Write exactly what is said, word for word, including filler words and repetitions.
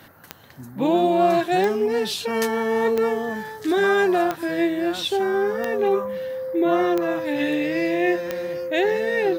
בואכם לשלום, מלאכי השלום, מלאכי